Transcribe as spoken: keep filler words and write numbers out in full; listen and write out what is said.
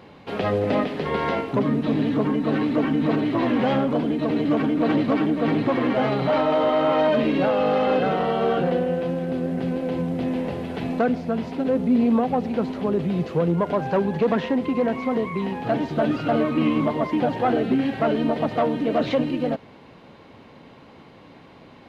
Taristal bi maqasi gas twale bi twali maqas Daud ke bashen ki gena twale bi taristal bi maqasi gas twale bi twali maqas Daud ke bashen ki gena